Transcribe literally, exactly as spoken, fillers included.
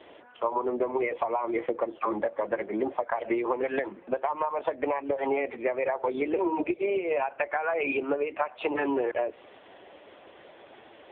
ጾሙንም ደግሞ የሰላም የፍቅር ጾም እንድታደርግልን ፈቃድ ይሁንልን። በጣም አመሰግናለሁ። እኔ እግዚአብሔር ያቆይልን። እንግዲህ አጠቃላይ የእመቤታችንን